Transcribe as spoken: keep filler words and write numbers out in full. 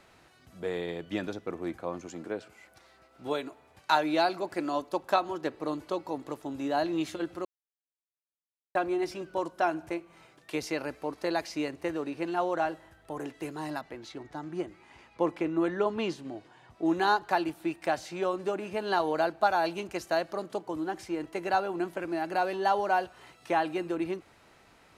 ve viéndose perjudicado en sus ingresos. Bueno, había algo que no tocamos de pronto con profundidad al inicio del programa. También es importante que se reporte el accidente de origen laboral por el tema de la pensión también, porque no es lo mismo una calificación de origen laboral para alguien que está de pronto con un accidente grave, una enfermedad grave laboral, que alguien de origen